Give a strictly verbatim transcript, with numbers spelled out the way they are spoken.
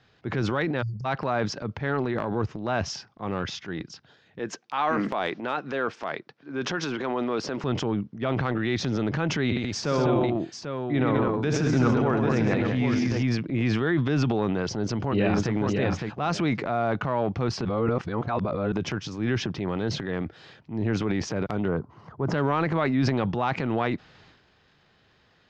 Because right now, Black lives apparently are worth less on our streets. It's our mm. fight, not their fight. The church has become one of the most influential young congregations in the country. So, so you know, you know this, this is an important thing that he's, he's he's very visible in this, and it's important yeah, that he's taking this yeah. stance. Last week, uh, Carl posted a photo of the church's leadership team on Instagram, and here's what he said under it. What's ironic about using a black and white